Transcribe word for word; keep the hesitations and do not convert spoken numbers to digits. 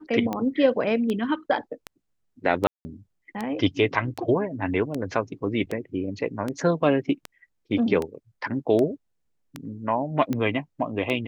cái thì món kia của em nhìn nó hấp dẫn. dạ vâng, Đấy. thì cái thắng cố ấy, là nếu mà lần sau chị có dịp đấy thì em sẽ nói sơ qua cho chị. Thì Ừ. kiểu thắng cố nó mọi người nhá, mọi người hay